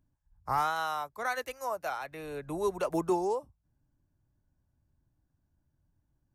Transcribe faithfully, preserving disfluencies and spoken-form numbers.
Ah, korang ada tengok tak? Ada dua budak bodoh